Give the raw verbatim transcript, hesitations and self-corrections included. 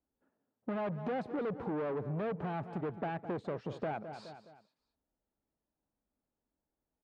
were now desperately poor with no path to get back their social status.